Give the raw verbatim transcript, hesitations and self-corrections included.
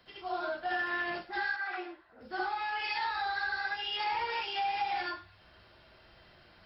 For the first time,